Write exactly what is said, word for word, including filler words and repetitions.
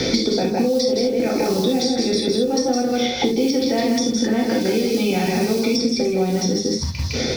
istub Gruusia leedrahud ühest küljest küll rõõmastavad, kuid teisalt äärmiselt kõnekad leed meie ääreloo kestmisel loeneses.